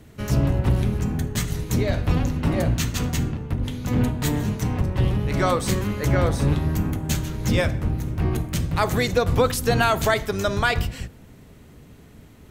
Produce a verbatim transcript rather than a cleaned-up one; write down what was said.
Yeah, yeah. It goes, it goes. Yeah. I read the books, then I write them. The mic